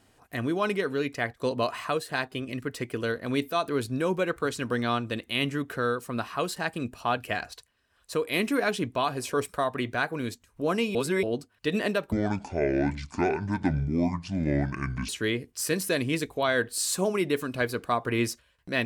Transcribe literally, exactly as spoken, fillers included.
And we want to get really tactical about house hacking in particular, and we thought there was no better person to bring on than Andrew Kerr from the House Hacking Podcast. So Andrew actually bought his first property back when he was twenty years old, didn't end up going to college, got into the mortgage loan industry. Since then, he's acquired so many different types of properties. Man,